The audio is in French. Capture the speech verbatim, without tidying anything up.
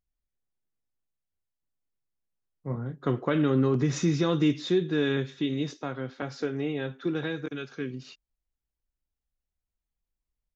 Ouais. Comme quoi nos, nos décisions d'études euh, finissent par euh, façonner hein, tout le reste de notre vie.